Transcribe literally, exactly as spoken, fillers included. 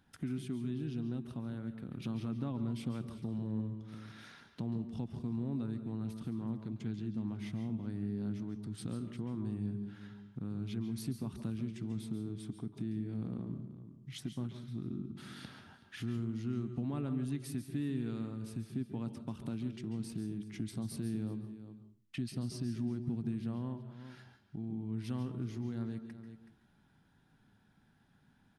Parce que je suis obligé, j'aime bien travailler avec... Genre, j'adore bien sûr être dans mon, dans mon propre monde, avec mon instrument, comme tu as dit, dans ma chambre et à jouer tout seul, tu vois, mais euh, j'aime aussi partager, tu vois, ce, ce côté... Euh, je sais pas... Je, je, pour moi, la musique, c'est fait, euh, c'est fait pour être partagé, tu vois, c'est, tu es censé... Euh, tu es censé jouer pour des gens, ou gens jouer avec...